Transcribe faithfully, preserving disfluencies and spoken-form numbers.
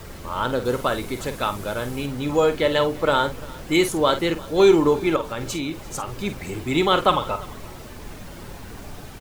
महानगरपालिकेच्या कामगारांनी निवळ केल्या उपरांत ते सुवातेर कोयर उडोवपी लोकांची सामकी भिरभिरी मारता म्हाका.